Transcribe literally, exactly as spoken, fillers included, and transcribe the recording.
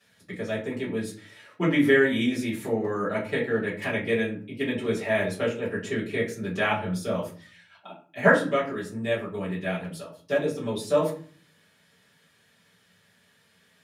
because I think it was would be very easy for a kicker to kind of get in get into his head, especially after two kicks, and to doubt himself. Uh, Harrison Butker is never going to doubt himself. That is the most self